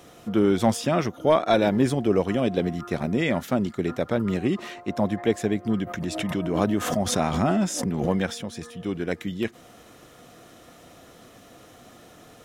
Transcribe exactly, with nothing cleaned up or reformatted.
deux anciens, je crois, à la Maison de l'Orient et de la Méditerranée. Et enfin, Nicoletta Palmieri est en duplex avec nous depuis les studios de Radio France à Reims. Nous remercions ces studios de l'accueillir.